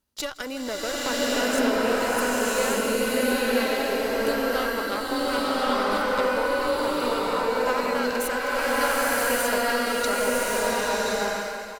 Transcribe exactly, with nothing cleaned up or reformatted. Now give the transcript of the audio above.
राज्य आणि नगरपालिका